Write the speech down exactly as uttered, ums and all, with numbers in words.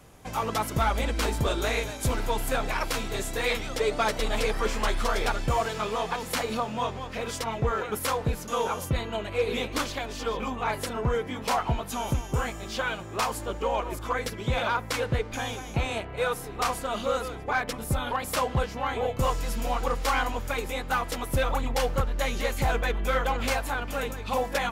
All about surviving any place but land. twenty-four seven, gotta feed that stand. Day by day, now head first you might crash. Got a daughter and I love her, I just hate her mother. Hate a strong word, but so is love. I was standing on the edge, being pushed kinda shove. Blue lights in the rear view, heart on my tongue. Brink and China lost her daughter, it's crazy, but yeah, I feel they pain. And Elsie lost her husband, why do the sun bring so much rain? Woke up this morning with a frown on my face, then thought to myself, when you woke up today, just had a baby girl, don't have time to play. Whole family